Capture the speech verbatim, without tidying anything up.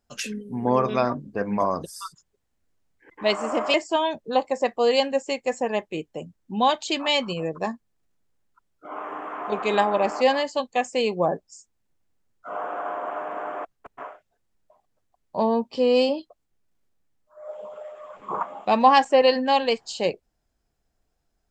More than the months. Si se fijan, son los que se podrían decir que se repiten. Much y many, ¿verdad? Porque las oraciones son casi iguales. Ok. Vamos a hacer el knowledge check.